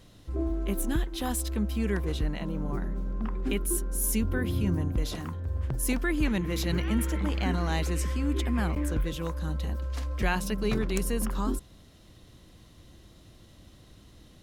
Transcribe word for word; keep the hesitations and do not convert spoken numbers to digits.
It's not just computer vision anymore. It's superhuman vision. Superhuman vision instantly analyzes huge amounts of visual content, drastically reduces cost